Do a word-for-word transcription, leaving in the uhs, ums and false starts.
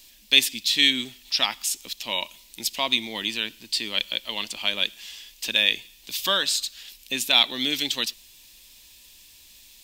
basically two tracks of thought. There's probably more. These are the two I, I wanted to highlight today. The first is that we're moving towards